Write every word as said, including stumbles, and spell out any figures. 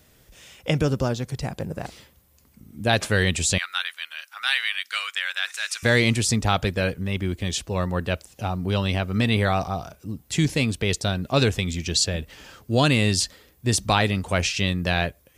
And Bill de Blasio could tap into that. That's very interesting. I'm not even gonna, I'm not even going to go there. That's that's a very interesting topic that maybe we can explore in more depth. Um, we only have a minute here. I'll, uh, two things based on other things you just said. One is this Biden question that